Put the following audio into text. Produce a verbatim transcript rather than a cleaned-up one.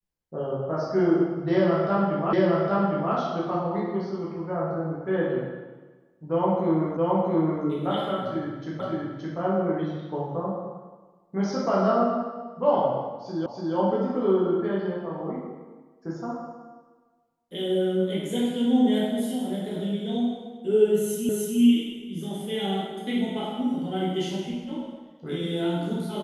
Euh, parce que dès l'entame du match, dès l'entame du match, le favori peut se retrouver en train de perdre. Donc, euh, donc euh, là, quand tu, tu, tu, tu parles, oui, je te comprends. Mais cependant, bon, c'est- c'est- on peut dire que le, le P S G est favori, c'est ça? Euh, exactement, mais attention, à l'Inter de Milan, eux aussi, ils ont fait un très bon parcours dans la Ligue des Champions Oui. et un grand travail.